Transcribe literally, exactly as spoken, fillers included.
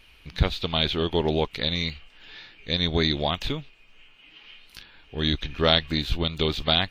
and customize Ergo to look any any way you want to. Or you can drag these windows back